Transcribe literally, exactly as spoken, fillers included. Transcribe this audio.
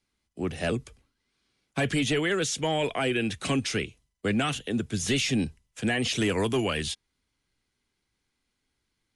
would help. Hi, P J. We're a small island country. We're not in the position, financially or otherwise,